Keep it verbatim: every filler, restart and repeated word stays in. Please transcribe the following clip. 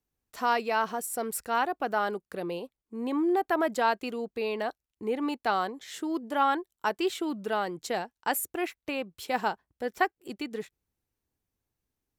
थायाः संस्कारपदानुक्रमे निम्नतमजातिरूपेण निर्मितान् शूद्रान् अतिशूद्रान् च अस्पृष्टेभ्यः पृथक् इति दृष्टाः।